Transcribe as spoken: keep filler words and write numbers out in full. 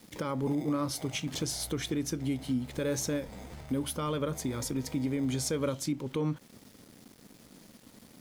táboru u nás točí přes sto čtyřicet dětí, které se neustále vrací. Já se vždycky divím, že se vrací potom